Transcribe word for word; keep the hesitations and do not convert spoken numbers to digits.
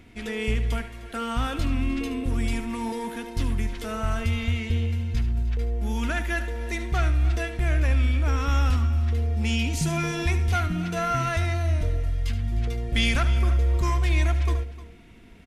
பட்டாலும் உயிர் நோக துடித்தாயே, உலகத்தின் பந்தங்கள் எல்லாம் நீ சொல்லி தந்தாயே, பிறப்புக்கும் இறப்புக்கும்